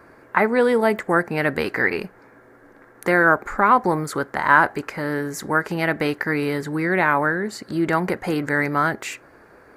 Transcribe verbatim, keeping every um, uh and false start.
I really liked working at a bakery. There are problems with that because working at a bakery is weird hours. You don't get paid very much.